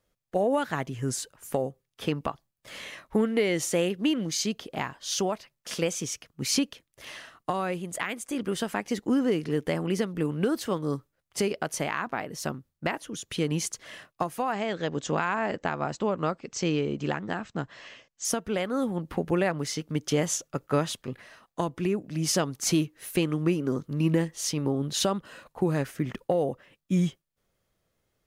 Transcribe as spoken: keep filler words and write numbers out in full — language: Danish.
borgerrettighedsforkæmper. Hun øh, sagde, min musik er sort klassisk musik, og hendes egen stil blev så faktisk udviklet, da hun ligesom blev nødtvunget til at tage arbejde som værtshuspianist. Og for at have et repertoire, der var stort nok til de lange aftener, så blandede hun populær musik med jazz og gospel, og blev ligesom til fænomenet Nina Simone, som kunne have fyldt år i